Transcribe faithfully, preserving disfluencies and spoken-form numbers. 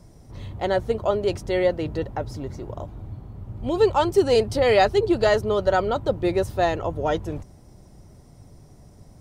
And I think on the exterior, they did absolutely well. Moving on to the interior, I think you guys know that I'm not the biggest fan of white interior.